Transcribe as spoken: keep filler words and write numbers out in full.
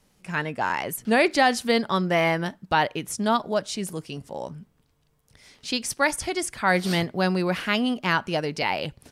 kind of guys. No judgment on them, but it's not what she's looking for. She expressed her discouragement when we were hanging out the other day.